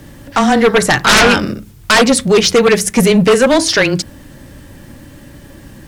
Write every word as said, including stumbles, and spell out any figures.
A hundred percent. I, um, I just wish they would have, because invisible string